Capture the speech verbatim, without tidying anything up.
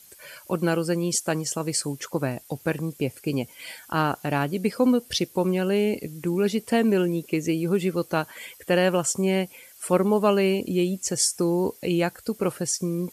od narození Stanislavy Součkové, operní pěvkyně. A rádi bychom připomněli důležité milníky z jejího života, které vlastně formovaly její cestu, jak tu profesní,